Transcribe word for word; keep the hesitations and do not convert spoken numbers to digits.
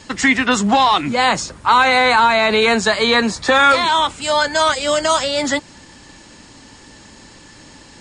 treated as one. Yes, I A I N Ians are Ians too. Get off, you're not, you're not Ians and...